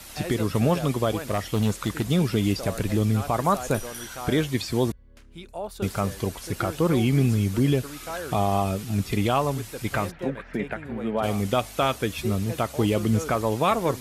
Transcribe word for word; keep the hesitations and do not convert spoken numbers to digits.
Теперь уже можно говорить, прошло несколько дней, уже есть определенная информация, прежде всего конструкции, которые именно и были а, материалом реконструкции, так называемой, достаточно, ну такой, я бы не сказал варвар,